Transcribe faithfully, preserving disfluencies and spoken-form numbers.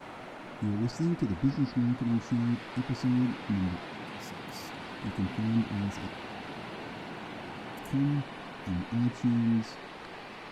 You're listening to the Business Marketing Show, episode number six. You can find us at come on iTunes,